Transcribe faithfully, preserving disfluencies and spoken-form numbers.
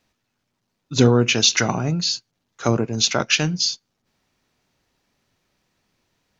There were just drawings, coded instructions.